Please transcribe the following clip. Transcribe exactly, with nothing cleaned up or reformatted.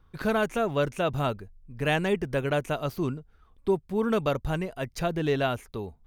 शिखराचा वरचा भाग ग्रॅनाइट दगडाचा असून तो पूर्ण बर्फाने आच्छादलेला असतो.